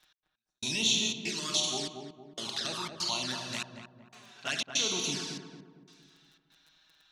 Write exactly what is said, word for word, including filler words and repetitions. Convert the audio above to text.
Initially launched work on covering climate now. And I just shared with you